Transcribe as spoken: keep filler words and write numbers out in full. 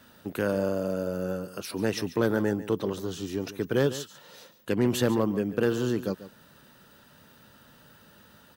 que assumeixo plenament totes les decisions que he pres, que a mi em semblen ben preses i que